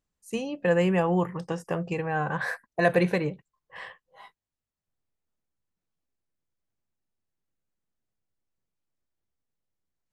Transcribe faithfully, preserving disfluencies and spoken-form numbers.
Sí, pero de ahí me aburro, entonces tengo que irme a, a la periferia.